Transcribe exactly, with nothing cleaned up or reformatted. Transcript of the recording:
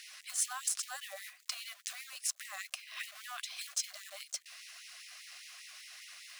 His last letter, dated three weeks back, had not hinted at it.